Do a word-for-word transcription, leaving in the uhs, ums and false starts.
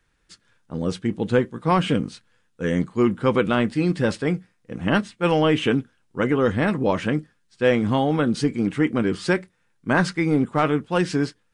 unless people take precautions. They include COVID nineteen testing, enhanced ventilation, regular hand washing, staying home and seeking treatment if sick, masking in crowded places,